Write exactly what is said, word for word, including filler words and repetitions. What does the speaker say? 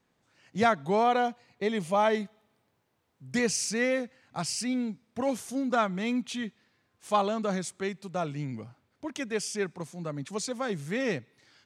E agora ele vai descer assim profundamente falando a respeito da língua. Por que descer profundamente? Você vai ver